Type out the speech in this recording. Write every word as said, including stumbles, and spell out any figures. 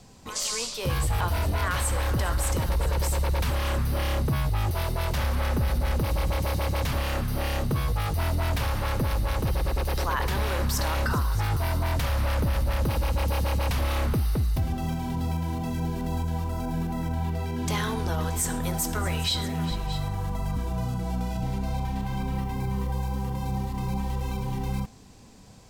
Three gigs of massive dubstep loops. platinum loops dot com. Download some inspiration.